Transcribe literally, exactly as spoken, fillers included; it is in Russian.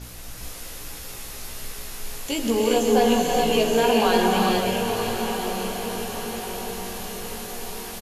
Ты дура, салют, век нормальный.